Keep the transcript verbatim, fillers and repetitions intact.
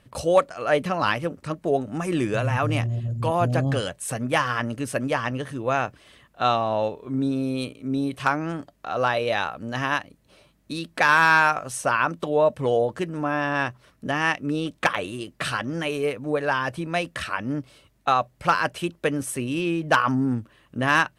โค้ดอะไรทั้งหลายทั้งปวงไม่เหลือแล้วเนี่ยก็จะเกิดสัญญาณคือสัญญาณก็คือว่าเอ่อมีมีทั้งอะไรอ่ะนะฮะอีกาสามตัวโผล่ขึ้นมานะฮะมีไก่ขันในเวลาที่ไม่ขันเอ่อพระอาทิตย์เป็นสีดำนะฮะ